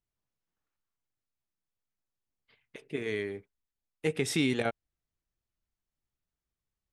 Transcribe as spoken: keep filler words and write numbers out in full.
Es que, es que sí, la